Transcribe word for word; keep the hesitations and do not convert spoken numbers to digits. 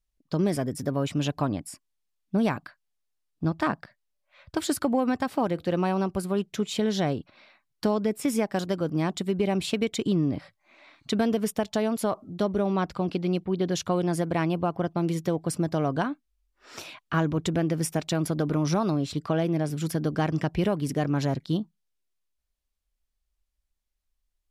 To my zadecydowałyśmy, że koniec. No jak? No tak. To wszystko było metafory, które mają nam pozwolić czuć się lżej. To decyzja każdego dnia, czy wybieram siebie, czy innych. Czy będę wystarczająco dobrą matką, kiedy nie pójdę do szkoły na zebranie, bo akurat mam wizytę u kosmetologa? Albo czy będę wystarczająco dobrą żoną, jeśli kolejny raz wrzucę do garnka pierogi z garmażerki?